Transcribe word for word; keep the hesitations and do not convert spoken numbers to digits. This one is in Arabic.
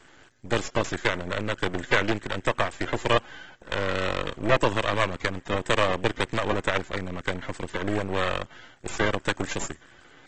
درس قاسي فعلا، لأنك بالفعل يمكن أن تقع في حفرة لا تظهر أمامك، يعني أنت ترى بركة ماء ولا تعرف أين مكان الحفرة فعليا، والسيارة تأكل شصي.